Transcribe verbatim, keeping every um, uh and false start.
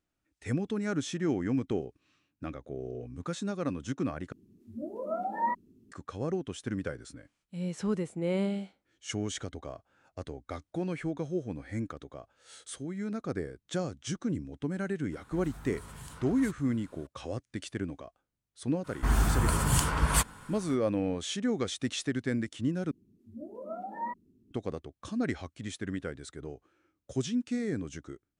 手元にある資料を読むと、なんかこう昔ながらの塾のあり方変わろうとしてるみたいですね。えー、そうですね。少子化とか、あと学校の評価方法の変化とか、そういう中でじゃあ塾に求められる役割ってどういうふうにこう変わってきてるのか、そのあたり掘り下げてみます。まずあの資料が指摘している点で気になるとかだとかなりはっきりしてるみたいですけど、個人経営の塾、